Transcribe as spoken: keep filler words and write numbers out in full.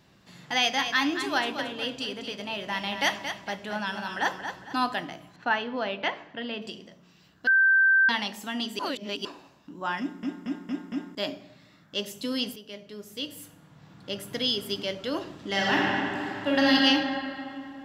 അതായത് അഞ്ചുമായിട്ട് റിലേറ്റ് ചെയ്തിട്ട് ഇതിനെ എഴുതാനായിട്ട് പറ്റുമെന്നാണ് നമ്മൾ നോക്കേണ്ടത്. ഫൈവുമായിട്ട് റിലേറ്റ് ചെയ്ത് X one is one, then X two is equal to six, X three is equal to eleven. ഇവിടെ നോക്കിയേ